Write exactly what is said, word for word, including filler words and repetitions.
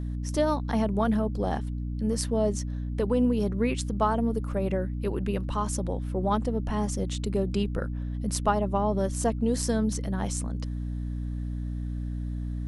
Still, I had one hope left, and this was that when we had reached the bottom of the crater, it would be impossible, for want of a passage, to go deeper, in spite of all the Saknussums in Iceland.